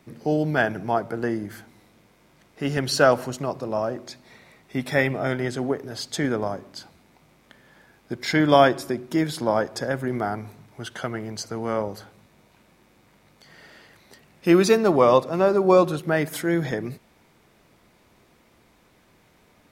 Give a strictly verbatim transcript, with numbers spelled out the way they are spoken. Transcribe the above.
all men might believe. He himself was not the light. He came only as a witness to the light. The true light that gives light to every man was coming into the world. He was in the world, and though the world was made through him,